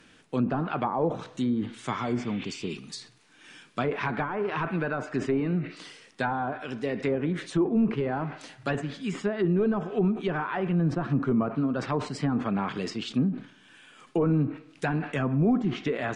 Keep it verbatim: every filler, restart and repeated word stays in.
und dann aber auch die Verheißung des Segens. Bei Haggai hatten wir das gesehen, da, der, der rief zur Umkehr, weil sich Israel nur noch um ihre eigenen Sachen kümmerten und das Haus des Herrn vernachlässigten. Und dann ermutigte er